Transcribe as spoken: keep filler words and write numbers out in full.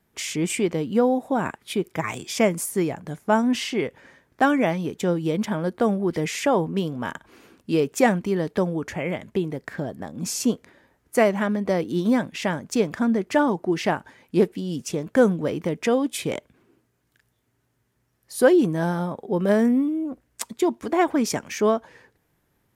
持续的优化，去改善饲养的方式，当然也就延长了动物的寿命嘛，也降低了动物传染病的可能性，在他们的营养上、健康的照顾上也比以前更为的周全。所以呢，我们就不太会想说